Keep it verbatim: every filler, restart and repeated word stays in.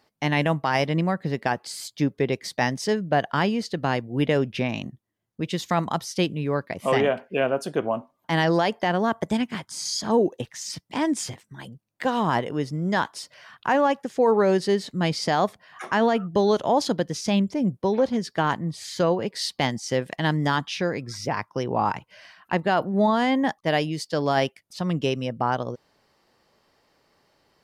and I don't buy it anymore because it got stupid expensive, but I used to buy Widow Jane, which is from upstate New York, I think. Oh, yeah. Yeah, that's a good one. And I liked that a lot, but then it got so expensive. My God, it was nuts. I like the Four Roses myself. I like Bullet also, but the same thing. Bullet has gotten so expensive, and I'm not sure exactly why. I've got one that I used to like. Someone gave me a bottle.